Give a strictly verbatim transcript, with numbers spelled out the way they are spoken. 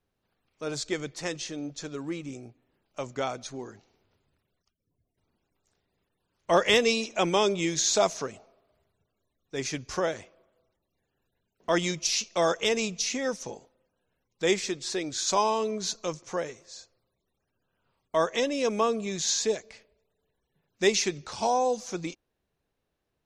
Let us give attention to the reading of God's word. Are any among you suffering? They should pray. Are you are any cheerful? They should sing songs of praise. Are any among you sick? They should call for the